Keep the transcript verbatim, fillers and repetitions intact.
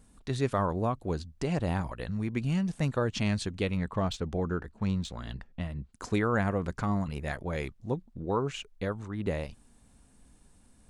as if our luck was dead out, and we began to think our chance of getting across the border to Queensland and clear out of the colony that way looked worse every day.